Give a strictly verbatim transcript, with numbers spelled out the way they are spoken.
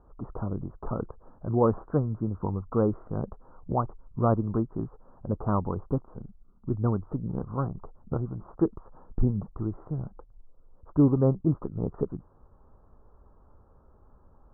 discoloured his coat, and wore a strange uniform of grey shirt, white riding breeches, and a cowboy Stetson, with no insignia of rank, not even strips pinned to his shirt. Still the men instantly accepted